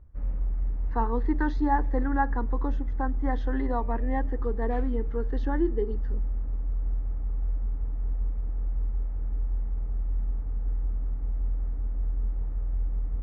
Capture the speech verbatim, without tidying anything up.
Fagozitosia zelulak kanpoko substantzia solidoak barneratzeko darabilen prozesuari deritzo.